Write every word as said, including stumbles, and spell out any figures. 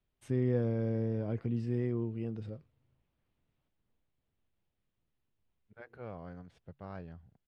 C'est euh, alcoolisé ou rien de ça. D'accord, ouais, non, mais c'est pas pareil, hein.